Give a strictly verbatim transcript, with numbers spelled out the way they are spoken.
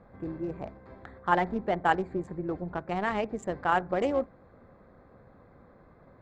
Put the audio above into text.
के लिए है। हालांकि पैंतालीस फीसदी लोगों का कहना है कि सरकार बड़े और